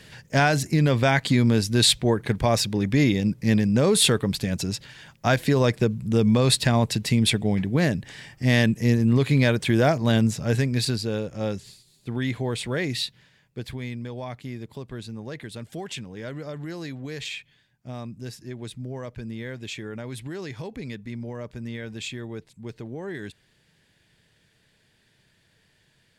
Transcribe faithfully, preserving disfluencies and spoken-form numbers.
as in a vacuum as this sport could possibly be. And, and in those circumstances, I feel like the the most talented teams are going to win. And in looking at it through that lens, I think this is a, a three-horse race between Milwaukee, the Clippers, and the Lakers. Unfortunately, I, I really wish um, this it was more up in the air this year, and I was really hoping it'd be more up in the air this year with, with the Warriors.